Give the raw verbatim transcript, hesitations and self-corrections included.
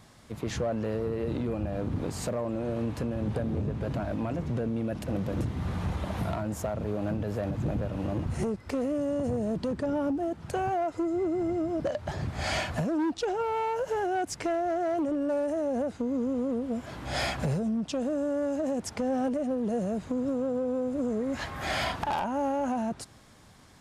ፊሻል የሆነ ስራውን እንትን በሚልበት ማለት በሚመጥንበት አንሳር የሆነ እንደዛ አይነት ነገር ነው ከደጋመጣሁ እንጨት ከለለፉ እንጨት ከለለፉ አት